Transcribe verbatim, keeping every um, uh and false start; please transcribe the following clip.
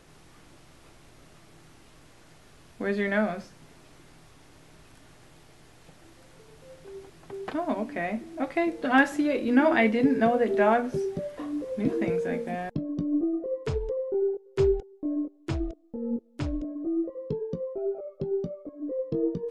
Where's your nose? Oh, okay. Okay, I see it. You know, I didn't know that dogs knew things like that.